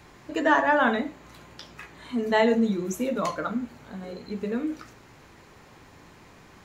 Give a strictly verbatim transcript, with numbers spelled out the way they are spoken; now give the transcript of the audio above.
എനിക്ക് ധാരാളമാണ്. എന്തായാലും ഒന്ന് യൂസ് ചെയ്ത് നോക്കണം. ഇതിലും